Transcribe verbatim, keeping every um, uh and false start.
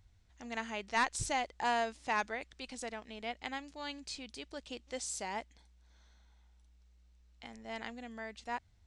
I'm going to hide that set of fabric because I don't need it, and I'm going to duplicate this set, and then I'm going to merge that.